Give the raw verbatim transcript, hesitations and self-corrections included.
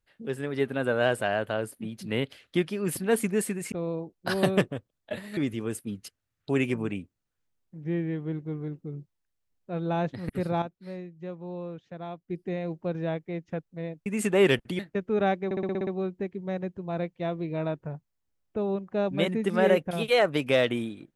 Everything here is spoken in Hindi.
उसने मुझे इतना ज्यादा हंसाया था उस स्पीच ने, क्योंकि उसने ना सीधे सीधे तो वो सीधे हुई थी वो स्पीच पूरी की पूरी। जी जी बिल्कुल बिल्कुल। और लास्ट में फिर रात में जब वो शराब पीते हैं ऊपर जाके छत में, सीधी सीधा ही रट्टी। चतुर आके बोलते हैं कि मैंने तुम्हारा क्या बिगाड़ा था। तो उनका मैंने मैसेज यही तुम्हारा था। किया बिगाड़ी।